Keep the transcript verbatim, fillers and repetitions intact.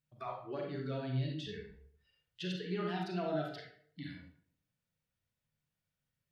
about what you're going into. Just, you don't have to know enough to, you know,